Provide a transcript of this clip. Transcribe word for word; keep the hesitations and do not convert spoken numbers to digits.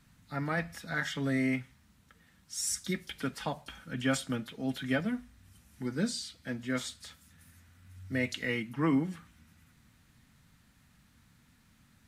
I might actually skip the top adjustment altogether with this and just make a groove